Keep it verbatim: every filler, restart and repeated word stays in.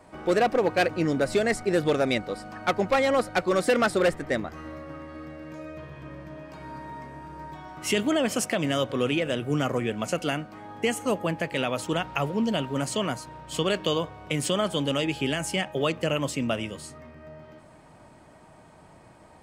podrá provocar inundaciones y desbordamientos. Acompáñanos a conocer más sobre este tema. Si alguna vez has caminado por la orilla de algún arroyo en Mazatlán, te has dado cuenta que la basura abunda en algunas zonas, sobre todo en zonas donde no hay vigilancia o hay terrenos invadidos.